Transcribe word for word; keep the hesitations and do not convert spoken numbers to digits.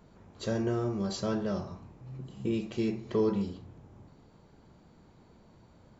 Chana Masala Yakitori